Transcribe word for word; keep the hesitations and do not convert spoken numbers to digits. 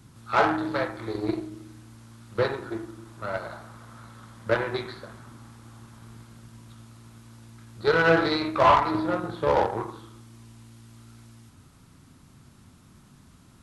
ultimately benefit, uh, benediction. Generally, conditioned souls